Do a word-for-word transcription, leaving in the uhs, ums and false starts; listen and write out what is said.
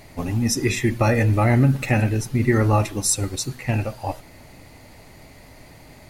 Warning is issued by Environment Canada's Meteorological Service of Canada Office.